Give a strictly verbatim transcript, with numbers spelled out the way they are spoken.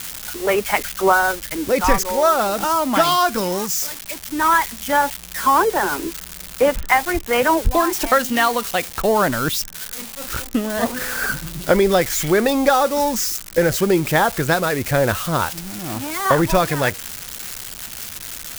latex gloves and latex goggles. gloves? Oh, my. Goggles? Like, it's not just condoms. It's everything. They don't Porn want stars any... now look like coroners. I mean, like swimming goggles and a swimming cap? Because that might be kind of hot. Oh. Yeah, Are we talking like